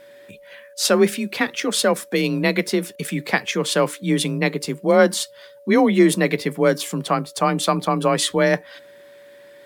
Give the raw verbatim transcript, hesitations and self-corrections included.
So if you catch yourself being negative, if you catch yourself using negative words, we all use negative words from time to time. Sometimes I swear.